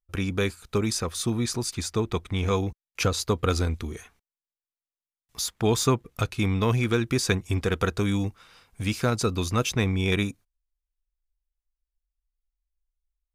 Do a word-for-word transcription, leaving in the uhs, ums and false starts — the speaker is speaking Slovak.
príbeh, ktorý sa v súvislosti s touto knihou často prezentuje. Spôsob, akým mnohí veľpieseň interpretujú, vychádza do značnej miery